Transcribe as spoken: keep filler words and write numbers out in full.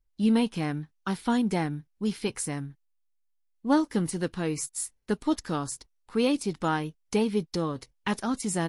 You make 'em, I find 'em, we fix 'em. Welcome to The Posts, the podcast, created by David Dodd, at artisan